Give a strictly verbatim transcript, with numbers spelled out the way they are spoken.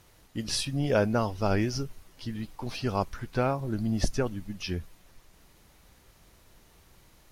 Il s'unit à Narváez qui lui confiera plus tard le ministère du Budget.